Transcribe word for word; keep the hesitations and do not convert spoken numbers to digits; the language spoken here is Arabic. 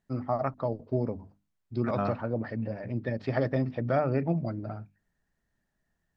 حركة وكورة، دول أكتر اه. حاجة بحبها. أنت في حاجة تانية بتحبها غيرهم ولا؟